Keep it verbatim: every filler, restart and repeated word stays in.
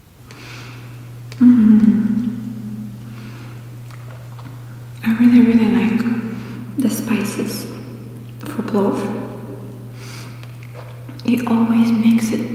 Mm. I really, really like the spices for plov. It always makes it